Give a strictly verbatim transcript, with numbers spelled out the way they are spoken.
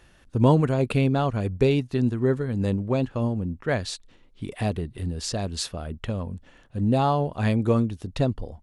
The moment I came out, I bathed in the river and then went home and dressed," he added in a satisfied tone. "And now I am going to the temple.